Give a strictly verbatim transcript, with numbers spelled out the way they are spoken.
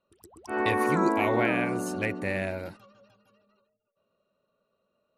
A few hours later.